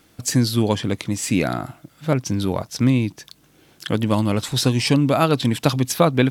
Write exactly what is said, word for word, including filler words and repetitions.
הצנזורה של הכנסייה ועל צנזורה עצמית. לא דיברנו על הדפוס הראשון בארץ שנפתח בצפת ב-אלף